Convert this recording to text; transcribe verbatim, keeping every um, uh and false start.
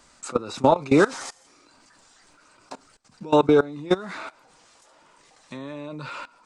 for the small gear. Ball bearing here, and